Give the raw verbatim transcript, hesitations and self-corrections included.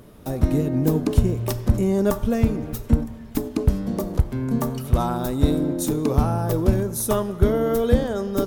I get no kick in a plane, flying too high with some girl in the